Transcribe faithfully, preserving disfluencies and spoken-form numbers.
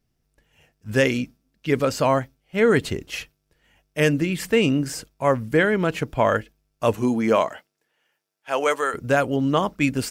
They give us our heritage. And these things are very much a part of who we are. However, that will not be the